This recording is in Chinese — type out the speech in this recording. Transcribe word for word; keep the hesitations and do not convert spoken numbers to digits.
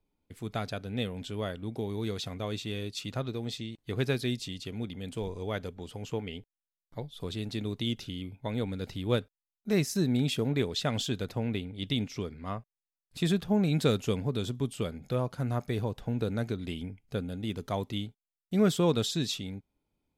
回复大家的内容之外，如果我有想到一些其他的东西，也会在这一集节目里面做额外的补充说明。好，首先进入第一题，网友们的提问：类似民雄柳相式的通灵一定准吗？其实通灵者准或者是不准，都要看他背后通的那个灵的能力的高低，因为所有的事情